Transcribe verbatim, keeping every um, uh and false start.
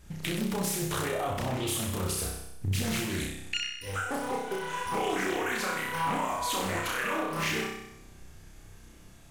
Et vous pensez prêt à prendre son poste? Bien joué. Bonjour les amis, moi sur mon traîneau, j'ai...